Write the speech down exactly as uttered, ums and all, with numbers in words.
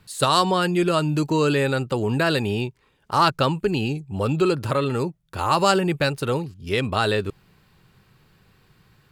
సామాన్యులు అందుకోలేనంత ఉండాలని ఆ కంపెనీ మందుల ధరలను కావాలని పెంచడం ఏం బాలేదు.